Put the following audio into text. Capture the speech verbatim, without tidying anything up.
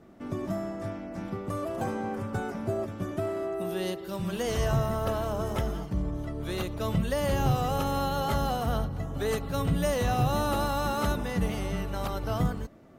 वे कमलिया वे कमलिया वे कमलिया मेरे नादान